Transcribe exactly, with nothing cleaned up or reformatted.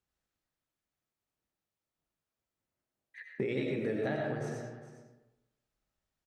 Sí, hay que intentar, pues.